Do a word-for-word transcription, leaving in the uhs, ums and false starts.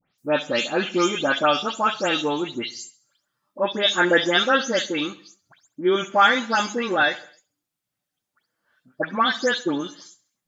website. I'll show you that also. First I'll go with this. Okay, under general settings, you will find something like Webmaster Tools.